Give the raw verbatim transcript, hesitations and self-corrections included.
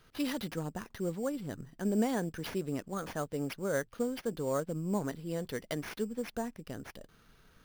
She had to draw back to avoid him, and the man, perceiving at once how things were, closed the door the moment he entered, and stood with his back against it.